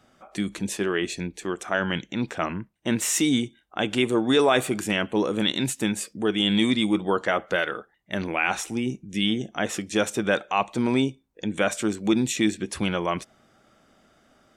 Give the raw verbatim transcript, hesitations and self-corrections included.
due consideration to retirement income. And C, I gave a real-life example of an instance where the annuity would work out better. And lastly, D, I suggested that optimally, investors wouldn't choose between a lump